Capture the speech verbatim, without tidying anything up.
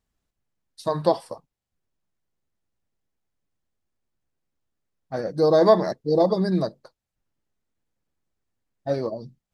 اصلا تحفه. أيوة، دي قريبه دي قريبه منك. ايوه ايوه.